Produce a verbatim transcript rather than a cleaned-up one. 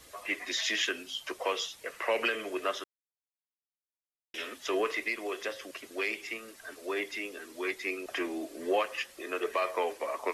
did decisions to cause a problem with national. So what he did was just to keep waiting and waiting and waiting to watch, you know, the back of uh,